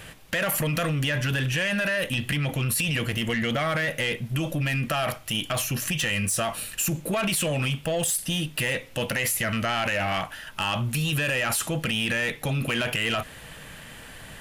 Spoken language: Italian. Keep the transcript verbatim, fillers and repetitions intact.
Per affrontare un viaggio del genere, il primo consiglio che ti voglio dare è documentarti a sufficienza su quali sono i posti che potresti andare a, a vivere e a scoprire con quella che è la